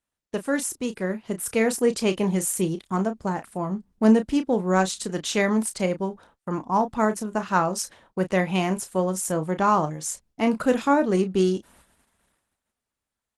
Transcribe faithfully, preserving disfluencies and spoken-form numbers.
The first speaker had scarcely taken his seat on the platform when the people rushed to the chairman's table from all parts of the house with their hands full of silver dollars, and could hardly be